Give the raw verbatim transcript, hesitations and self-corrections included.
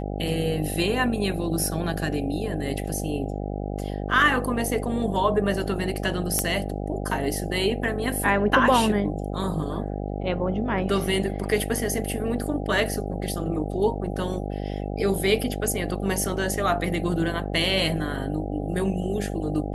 é, ver a minha evolução na academia, né? Tipo assim, ah, eu comecei como um hobby, mas eu tô vendo que tá dando certo. Pô, cara, isso daí pra mim é fantástico. Ah, é muito bom, né? Aham. Uhum. É bom demais. Tô vendo, porque, tipo assim, eu sempre tive muito complexo com a questão do meu corpo, então eu vejo que, tipo assim, eu tô começando a, sei lá, perder gordura na perna, no, no meu músculo, do